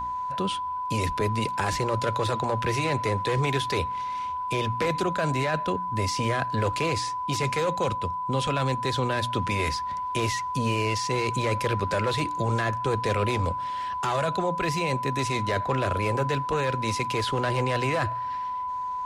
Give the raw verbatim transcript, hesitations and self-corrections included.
y después de, hacen otra cosa como presidente. Entonces, mire usted, el Petro candidato decía lo que es y se quedó corto. No solamente es una estupidez, es y es eh, y hay que reputarlo así, un acto de terrorismo. Ahora como presidente, es decir, ya con las riendas del poder, dice que es una genialidad.